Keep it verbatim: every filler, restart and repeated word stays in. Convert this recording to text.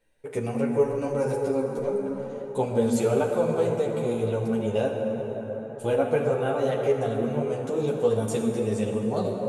que no me recuerdo el nombre de este doctor, convenció a la Combine de que la humanidad fuera perdonada ya que en algún momento le podrían ser útiles de algún modo.